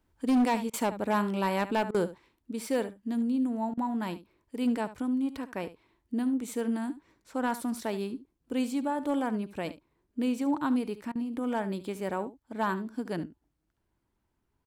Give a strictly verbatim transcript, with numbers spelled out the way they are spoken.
रिंगा हिसाब रां लायाब्लाबो बिसोर नोंनि न'आव मावनाय रिंगाफ्रोमनि थाखाय नों बिसोरनो सरासनस्रायै ब्रैजिबा डलारनिफ्राय नैजौ आमेरिकानि डलारनि गेजेराव रां होगोन।